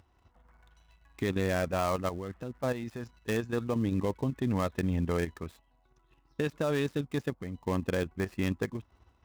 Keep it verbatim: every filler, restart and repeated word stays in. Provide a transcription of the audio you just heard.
que le ha dado la vuelta al país desde el domingo, continúa teniendo ecos. Esta vez el que se fue en contra del presidente